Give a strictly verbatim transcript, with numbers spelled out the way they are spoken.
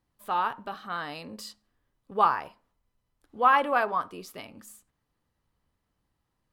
thought behind why. Why do I want these things?